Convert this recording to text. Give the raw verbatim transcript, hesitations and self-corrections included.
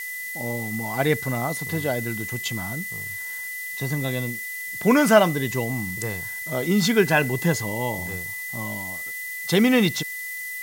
어, 뭐 알이에프나 서태지 음. 아이들도 좋지만 음. 제 생각에는 보는 사람들이 좀 네. 어, 인식을 잘 못해서 네. 어, 재미는 있지.